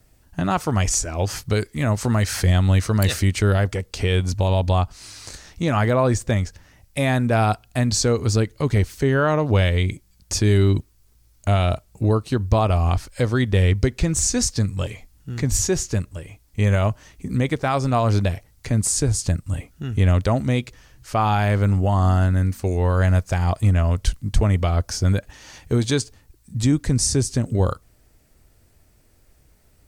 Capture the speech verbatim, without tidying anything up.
And not for myself, but, you know, for my family, for my yeah. future. I've got kids, blah, blah, blah. You know, I got all these things. And uh, and so it was like, okay, figure out a way to uh, work your butt off every day, but consistently, mm. consistently, you know, make a thousand dollars a day consistently, mm. you know, don't make five and one and four and a thousand, you know, t- twenty bucks. And it was just do consistent work.